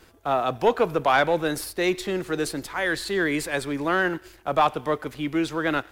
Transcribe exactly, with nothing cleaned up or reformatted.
uh, a book of the Bible, then stay tuned for this entire series as we learn about the book of Hebrews. We're going to